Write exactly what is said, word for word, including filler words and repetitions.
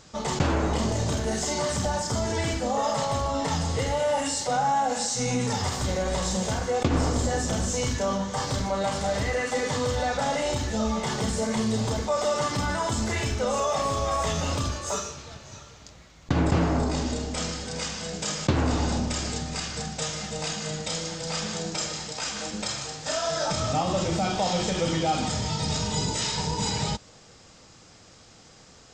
Si estás conmigo, despacito, quiero emocionarte a veces despacito. Somos las paredes de tu laberinto, y hacer de tu cuerpo todo un manuscrito. Now the defense formation will be done.